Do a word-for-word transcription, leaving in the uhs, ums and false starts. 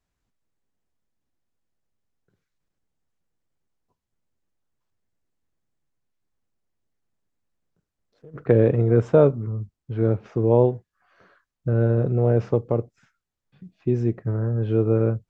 Sim, porque é engraçado, não é? Jogar futebol, eh, não é só a parte física, não é? Ajuda.